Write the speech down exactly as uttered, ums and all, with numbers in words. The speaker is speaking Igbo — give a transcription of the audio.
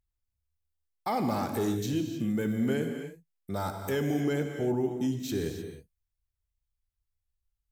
A na-eji mmemme na emume pụrụ iche